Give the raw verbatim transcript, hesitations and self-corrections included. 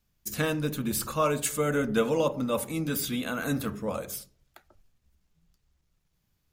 tended to discourage further development of industry and enterprise.